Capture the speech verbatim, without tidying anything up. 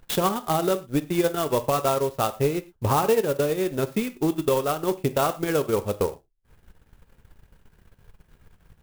શાહ આલમ દ્વિતીયના વફાદારો સાથે ભારે હૃદયે નસીબ ઉદ દૌલાનો ખિતાબ મેળવ્યો હતો.